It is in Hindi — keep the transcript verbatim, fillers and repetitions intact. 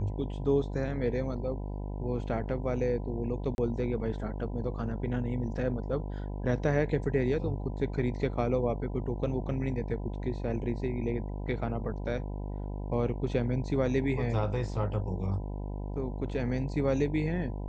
कुछ दोस्त हैं मेरे, मतलब वो स्टार्टअप वाले हैं, तो वो लोग तो बोलते हैं कि भाई स्टार्टअप में तो खाना पीना नहीं मिलता है, मतलब रहता है कैफेटेरिया, तुम खुद से खरीद के खा लो, वहाँ पे कोई टोकन वोकन भी नहीं देते, खुद की सैलरी से ही लेके खाना पड़ता है। और कुछ एमएनसी वाले भी कुछ हैं, ज्यादा ही स्टार्टअप होगा। तो कुछ एमएनसी वाले भी हैं